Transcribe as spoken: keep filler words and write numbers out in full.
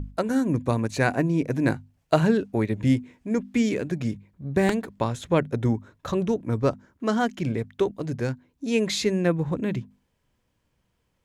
ꯑꯉꯥꯡ ꯅꯨꯄꯥꯃꯆꯥ ꯑꯅꯤ ꯑꯗꯨꯅ ꯑꯍꯜ ꯑꯣꯏꯔꯕꯤ ꯅꯨꯄꯤ ꯑꯗꯨꯒꯤ ꯕꯦꯡꯛ ꯄꯥꯁꯋꯔꯗ ꯑꯗꯨ ꯈꯪꯗꯣꯛꯅꯕ ꯃꯍꯥꯛꯀꯤ ꯂꯦꯞꯇꯣꯞ ꯑꯗꯨꯗ ꯌꯦꯡꯁꯤꯟꯅꯕ ꯍꯣꯠꯅꯔꯤ꯫